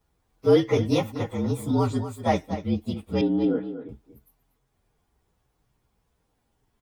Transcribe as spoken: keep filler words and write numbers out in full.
Только девка-то не сможет встать и прийти к твоим милым.